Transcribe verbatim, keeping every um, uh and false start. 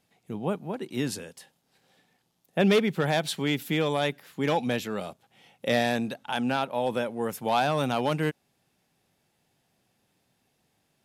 You know, what what is it? And maybe perhaps we feel like we don't measure up, and I'm not all that worthwhile, and I wonder